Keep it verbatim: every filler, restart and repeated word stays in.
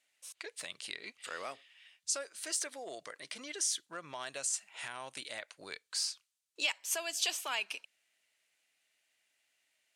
Good, thank you. Very well. So, first of all, Brittany, can you just remind us how the app works? Yeah, so it's just like